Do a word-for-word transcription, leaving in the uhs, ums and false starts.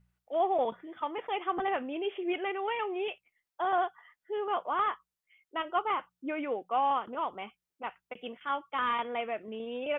โอ้โฮคือเขาไม่เคยทำอะไรแบบนี้ในชีวิตเลยนะเว้ยเอางี้เออคือแบบว่านางก็แบบอยู่ๆก็นึกออกไหมแบบไปกินข้าวกันอะไรแบบนี้